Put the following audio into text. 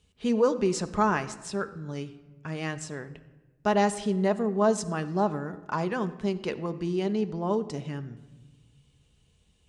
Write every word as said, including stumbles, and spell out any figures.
"He will be surprised, certainly," I answered. "But as he never was my lover, I don't think it will be any blow to him."